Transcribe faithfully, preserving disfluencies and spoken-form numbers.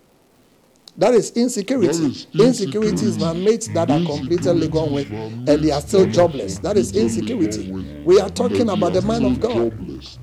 That is insecurity. That is insecurity. Insecurity is my mates that are completely gone with and they are still jobless. That is insecurity. We are talking about the man of God.